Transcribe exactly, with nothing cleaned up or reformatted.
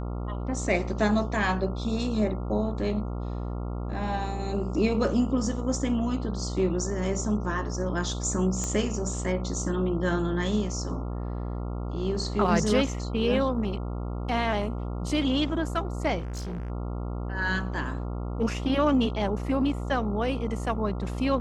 Tá certo, tá anotado aqui, Harry Potter. Ah, eu, inclusive, eu gostei muito dos filmes, eh, são vários, eu acho que são seis ou sete, se eu não me engano, não é isso? E os Ó, filmes eu de assisti. filme, é, de livro são sete. Ah, tá. O filme, é, o filme são oito, eles são oito filmes.